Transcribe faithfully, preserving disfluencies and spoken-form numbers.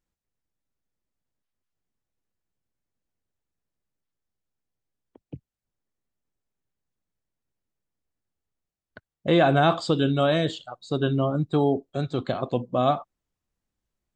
اي انا اقصد انه ايش، اقصد انه انتم انتم كاطباء